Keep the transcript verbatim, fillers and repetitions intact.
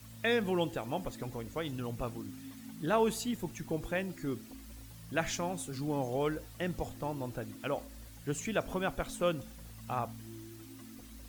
involontairement, parce qu'encore une fois, ils ne l'ont pas voulu. Là aussi, il faut que tu comprennes que la chance joue un rôle important dans ta vie. Alors, je suis la première personne à